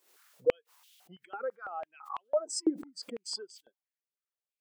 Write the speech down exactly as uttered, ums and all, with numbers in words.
But he got a God. Now, I want to see if he's consistent.